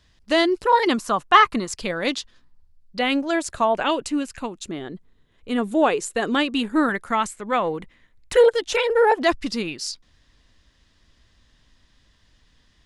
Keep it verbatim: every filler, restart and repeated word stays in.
Then, throwing himself back in his carriage, Danglars called out to his coachman, in a voice that might be heard across the road, "To the Chamber of Deputies!"